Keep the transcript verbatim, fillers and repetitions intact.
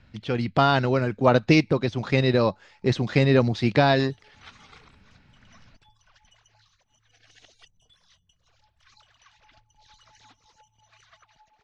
el choripán, o bueno, el cuarteto, que es un género, es un género musical.